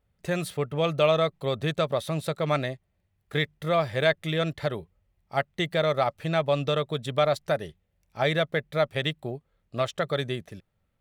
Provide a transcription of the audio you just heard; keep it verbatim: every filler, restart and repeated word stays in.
Athens football ଦଳର କ୍ରୋଧିତ ପ୍ରଶଂସକମାନେ କ୍ରିଟ୍ର ହେରାକ୍ଲିଅନ୍‌ଠାରୁ ଆଟ୍ଟିକାର ରାଫିନା ବନ୍ଦରକୁ ଯିବା ରାସ୍ତାରେ ଆଇରାପେଟ୍ରା ଫେରିକୁ ନଷ୍ଟ କରିଦେଇଥିଲେ ।